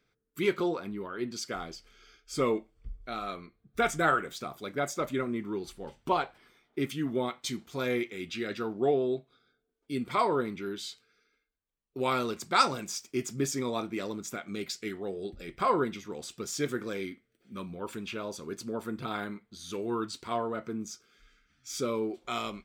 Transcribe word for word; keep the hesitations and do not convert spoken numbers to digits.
vehicle and you are in disguise. So um, that's narrative stuff. Like, that's stuff you don't need rules for. But if you want to play a G I. Joe role in Power Rangers, while it's balanced, it's missing a lot of the elements that makes a role a Power Rangers role, specifically the Morphin Shell. So it's Morphin time, Zords, power weapons. So um,